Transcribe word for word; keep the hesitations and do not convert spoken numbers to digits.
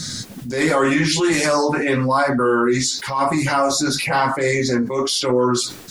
They are usually held in libraries, coffee houses, cafes, and bookstores